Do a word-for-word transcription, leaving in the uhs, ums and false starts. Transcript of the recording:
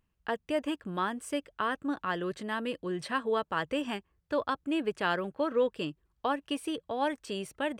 अत्यधिक मानसिक आत्म आलोचना में उलझा हुआ पाते हैं तो अपने विचारों को रोकें और किसी और चीज़ पर